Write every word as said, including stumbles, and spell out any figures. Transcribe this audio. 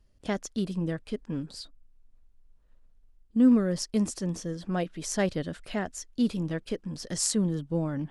cats eating their kittens. Numerous instances might be cited of cats eating their kittens as soon as born.